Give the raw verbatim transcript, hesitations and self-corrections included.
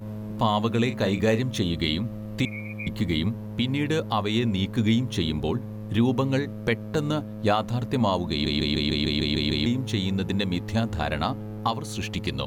പാവകളെ കൈകാര്യം ചെയ്യുകയും തിരിക്കുകയും പിന്നീട് അവയെ നീക്കുകയും ചെയ്യുമ്പോൾ രൂപങ്ങൾ പെട്ടെന്ന് യാഥാർത്ഥ്യമാവുകയും ചെയ്യുന്നതിൻ്റെ മിഥ്യാധാരണ അവർ സൃഷ്ടിക്കുന്നു.